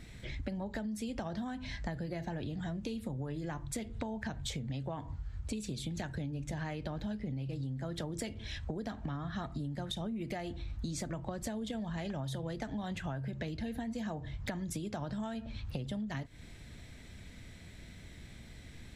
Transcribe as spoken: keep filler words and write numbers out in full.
並冇禁止墮胎，但佢嘅法律影響幾乎會立即波及全美國。支持選擇權，亦就係墮胎權利嘅研究組織古特馬克研究所預計，二十六個州將會喺羅訴韋德案裁決被推翻之後禁止墮胎，其中大